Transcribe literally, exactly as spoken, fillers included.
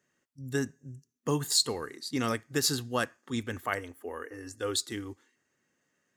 the both stories. You know, like this is what we've been fighting for, is those two